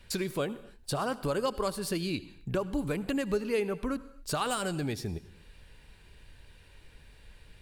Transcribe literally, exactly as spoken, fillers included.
Refund చాలా త్వరగా process అయ్యి డబ్బు వెంటనే బదిలీ అయినప్పుడు చాలా ఆనందమేసింది.